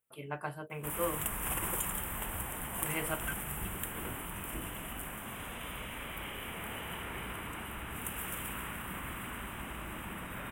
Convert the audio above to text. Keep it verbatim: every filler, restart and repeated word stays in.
aquí en la casa tengo todo. Pues esa